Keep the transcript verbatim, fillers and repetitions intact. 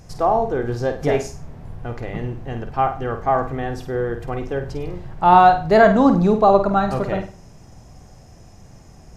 installed, or does that take? Yes. Okay, and and the power, there are power commands for twenty thirteen. Uh, there are no new power commands okay. for.